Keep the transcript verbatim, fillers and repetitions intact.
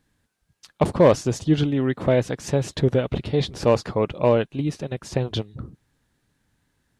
Of course, this usually requires access to the application source code, or at least an extension.